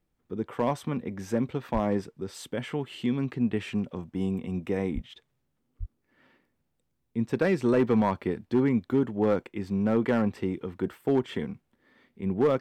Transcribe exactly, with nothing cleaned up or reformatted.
but the craftsman exemplifies the special human condition of being engaged. In today's labour market, doing good work is no guarantee of good fortune. In work,